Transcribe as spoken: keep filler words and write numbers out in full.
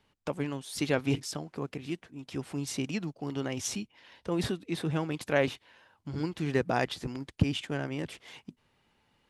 talvez não seja a versão que eu acredito, em que eu fui inserido quando nasci. Então isso, isso realmente traz muitos debates e muitos questionamentos.